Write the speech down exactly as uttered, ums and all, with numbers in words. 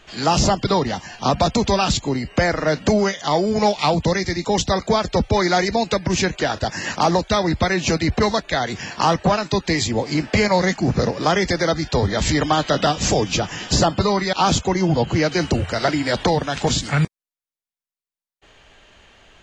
La Sampdoria ha battuto l'Ascoli per due a uno, autorete di Costa al quarto, poi la rimonta brucerchiata all'ottavo, il pareggio di Pio Vaccari, al quarantottesimo in pieno recupero la rete della vittoria firmata da Foggia. Sampdoria Ascoli uno qui a Del Duca, la linea torna così.